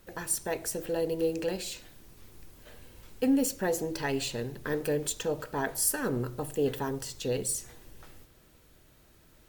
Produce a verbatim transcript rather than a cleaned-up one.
aspects of learning English. In this presentation, I'm going to talk about some of the advantages